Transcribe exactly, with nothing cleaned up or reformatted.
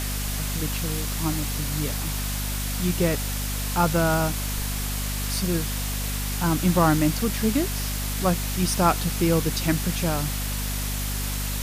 literal time of the year. You get other sort of um, environmental triggers, like you start to feel the temperature